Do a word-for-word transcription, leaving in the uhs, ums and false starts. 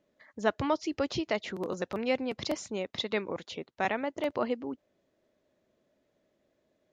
Za pomocí počítačů lze poměrně přesně předem určit parametry pohybu těla.